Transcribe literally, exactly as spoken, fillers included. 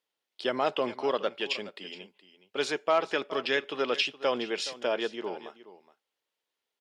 Chiamato ancora da Piacentini, prese parte al progetto della città universitaria di Roma.